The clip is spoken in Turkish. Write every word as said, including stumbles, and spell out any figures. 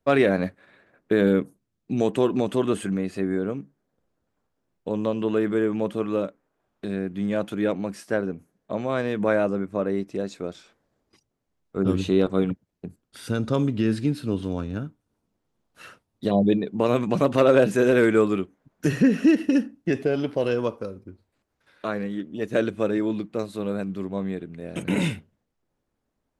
var yani. Ee, motor motor da sürmeyi seviyorum. Ondan dolayı böyle bir motorla e, dünya turu yapmak isterdim. Ama hani bayağı da bir paraya ihtiyaç var. Öyle bir Tabii. şey yapayım. Sen tam bir gezginsin o zaman ya. Yani beni, bana bana para verseler öyle olurum. Yeterli paraya bakar diyor. Aynen, yeterli parayı bulduktan sonra ben durmam yerimde yani.